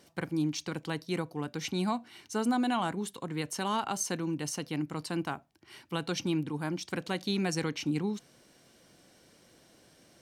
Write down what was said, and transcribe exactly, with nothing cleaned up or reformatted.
V prvním čtvrtletí roku letošního zaznamenala růst o dvě celá sedm procenta. V letošním druhém čtvrtletí meziroční růst